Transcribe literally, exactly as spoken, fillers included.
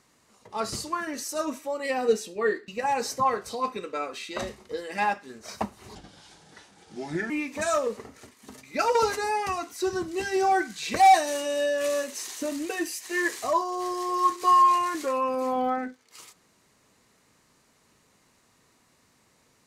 I swear it's so funny how this works. You gotta start talking about shit, and it happens. Well, here you go. Going out to the New York Jets, to Mister Old Marndor.